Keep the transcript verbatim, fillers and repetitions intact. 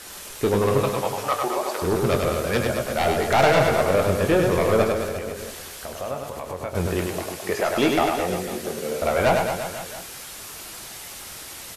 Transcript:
que cuando nosotros tomamos una curva se produce una transferencia lateral de cargas en las ruedas interiores o las ruedas exteriores, causadas por la fuerza centrífuga, que se aplica en el centro de gravedad